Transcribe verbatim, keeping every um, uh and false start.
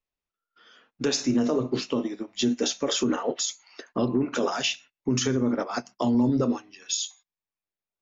Destinat a la custòdia d'objectes personals, algun calaix conserva gravat el nom de monges.